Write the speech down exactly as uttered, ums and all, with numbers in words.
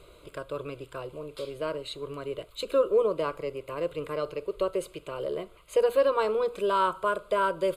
indicatori medicali, monitorizare și urmărire. Ciclul unu de acreditare, prin care au trecut toate spitalele, se referă mai mult la partea de